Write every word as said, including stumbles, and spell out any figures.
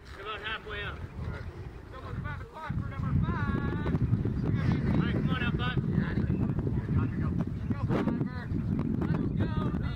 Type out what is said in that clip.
About halfway up. It's almost five o'clock for number five. All right, come on out, bud.